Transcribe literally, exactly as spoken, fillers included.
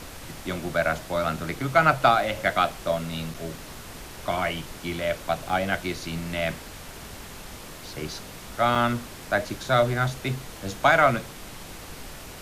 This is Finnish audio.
jonkun verran spoilan tuli. Kyllä kannattaa ehkä katsoa niin kuin kaikki leffat, ainakin sinne seiskaan tai Jigsawhin asti. Ja Spiral nyt